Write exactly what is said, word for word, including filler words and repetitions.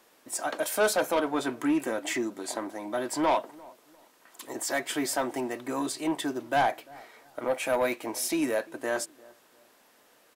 It's, at first I thought it was a breather tube or something, but it's not. It's actually something that goes into the back. I'm not sure why you can see that, but there's